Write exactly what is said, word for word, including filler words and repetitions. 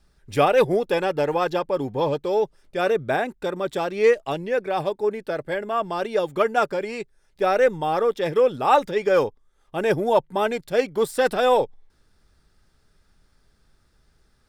જ્યારે હું તેના દરવાજા પર ઊભો હતો ત્યારે બેંક કર્મચારીએ અન્ય ગ્રાહકોની તરફેણમાં મારી અવગણના કરી ત્યારે મારો ચહેરો લાલ થઈ ગયો અને હું અપમાનિત થઈ ગુસ્સે થયો.